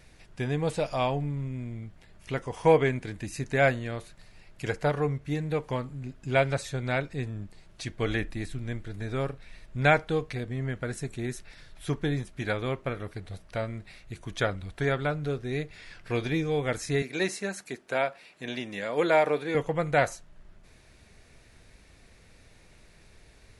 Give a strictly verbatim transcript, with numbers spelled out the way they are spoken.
Tenemos a, a un flaco joven, treinta y siete años, que la está rompiendo con la Nacional en Chipoleti. Es un emprendedor nato que a mí me parece que es súper inspirador para los que nos están escuchando. Estoy hablando de Rodrigo García Iglesias, que está en línea. Hola Rodrigo, ¿cómo andás?